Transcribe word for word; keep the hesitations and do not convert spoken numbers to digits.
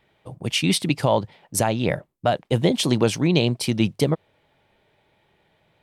which used to be called Zaire, but eventually was renamed to the Democratic